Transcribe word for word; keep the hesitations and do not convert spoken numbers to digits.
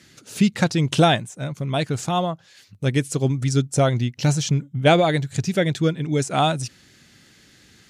Fee-Cutting Clients äh, von Michael Farmer. Da geht es darum, wie sozusagen die klassischen Werbeagenturen, Kreativagenturen in den U S A sich